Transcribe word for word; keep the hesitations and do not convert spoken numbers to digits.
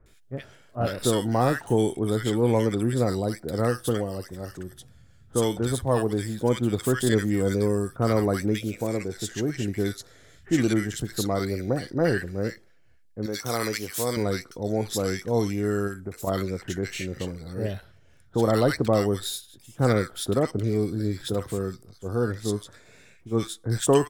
Yeah. All right, so my quote was actually a little longer. The reason I liked it, and I'll explain why I liked it afterwards. So there's a part where he's going through the first interview, and they were kind of like making fun of the situation because he literally just picked somebody and married him, right? And they're kind of making fun, like almost like, oh, you're defining a tradition or something like that, right? Yeah. So what I liked about it was he kind of stood up, and he, he stood up for, for her. And so he goes, Histor-